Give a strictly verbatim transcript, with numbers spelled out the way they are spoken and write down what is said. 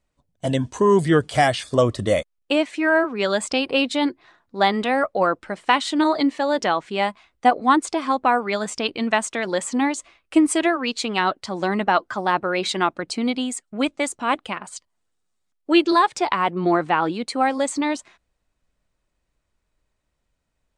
and improve your cash flow today. If you're a real estate agent, lender, or professional in Philadelphia that wants to help our real estate investor listeners, consider reaching out to learn about collaboration opportunities with this podcast. We'd love to add more value to our listeners